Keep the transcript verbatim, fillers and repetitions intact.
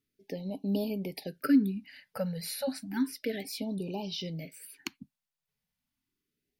mérite d'être connu comme source d'inspiration de la jeunesse.